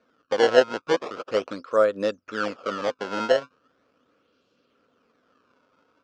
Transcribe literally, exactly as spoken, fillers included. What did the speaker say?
"Better have your pictures taken," cried Ned, peering from an upper window.